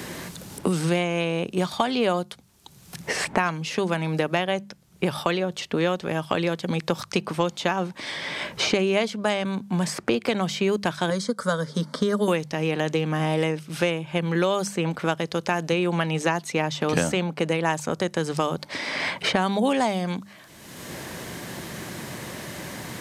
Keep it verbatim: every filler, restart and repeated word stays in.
ויכול להיות, סתם, שוב אני מדברת, יכול להיות שטויות ויכול להיות שמתוך תקוות שווא, שיש בהם מספיק אנושיות אחרי שכבר הכירו את הילדים האלה, והם לא עושים כבר את אותה דה-הומניזציה שעושים כן. כדי לעשות את הזוועות, שאמרו להם,